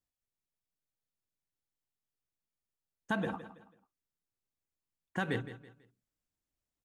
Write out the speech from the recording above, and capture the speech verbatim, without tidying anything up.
Tabii, tabii.